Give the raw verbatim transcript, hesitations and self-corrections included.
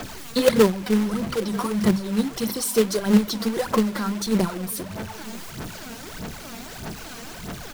Irrompe un gruppo di contadini che festeggia la mietitura con canti e danze.